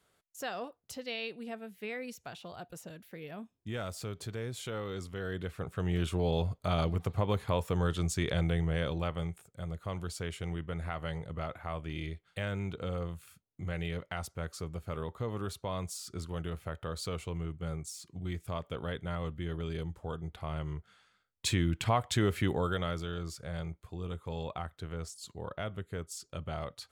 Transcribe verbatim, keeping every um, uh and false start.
So today we have a very special episode for you. Yeah, so today's show is very different from usual. Uh, with the public health emergency ending May eleventh and the conversation we've been having about how the end of many aspects of the federal COVID response is going to affect our social movements, we thought that right now would be a really important time to talk to a few organizers and political activists or advocates about